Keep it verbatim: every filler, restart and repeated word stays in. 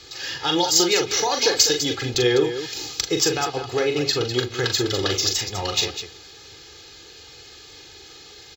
And lots of, you know, projects that you can do, it's about upgrading to a new printer with the latest technology.